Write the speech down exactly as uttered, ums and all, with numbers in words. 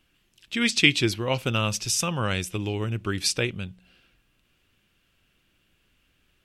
Jewish teachers were often asked to summarize the law in a brief statement.